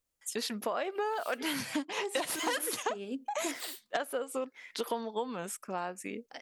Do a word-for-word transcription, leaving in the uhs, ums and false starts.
zwischen Bäume und das, das, das, dass das so drumrum ist quasi.